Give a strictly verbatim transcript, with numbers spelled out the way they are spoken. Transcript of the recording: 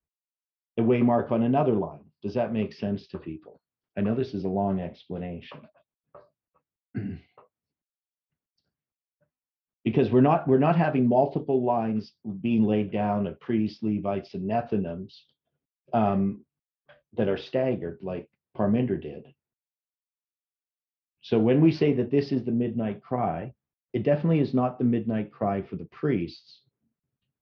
a waymark on another line. Does that make sense to people? I know this is a long explanation. Because we're not we're not having multiple lines being laid down of priests, Levites, and Nethinims um, that are staggered like Parminder did. So when we say that this is the midnight cry, it definitely is not the midnight cry for the priests.